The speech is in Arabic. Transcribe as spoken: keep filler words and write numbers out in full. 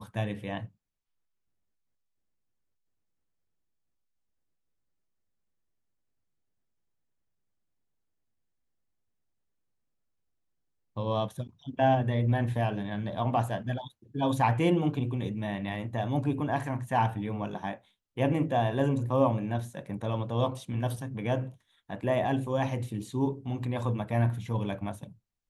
مختلف يعني. هو بصراحة ده ده إدمان فعلا يعني. أربع ساعات ده لو, لو ساعتين ممكن يكون إدمان يعني. أنت ممكن يكون آخرك ساعة في اليوم ولا حاجة. يا ابني أنت لازم تطور من نفسك. أنت لو ما طورتش من نفسك بجد هتلاقي ألف واحد في السوق ممكن ياخد مكانك في شغلك مثلا.